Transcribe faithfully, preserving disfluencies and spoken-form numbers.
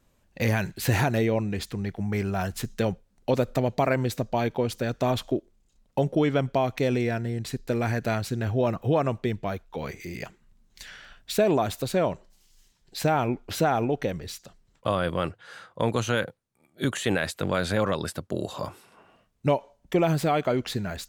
eihän, sehän ei onnistu niin kuin millään. Et sitten on otettava paremmista paikoista ja taas kun on kuivempaa keliä, niin sitten lähdetään sinne huono, huonompiin paikkoihin ja sellaista se on, sään, sään lukemista. Aivan. Onko se yksinäistä vai seurallista puuhaa? No kyllähän se aika yksinäistä